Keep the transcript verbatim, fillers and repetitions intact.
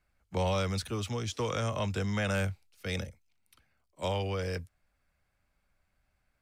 hvor øh, man skriver små historier om dem, man er fan af. Og øh,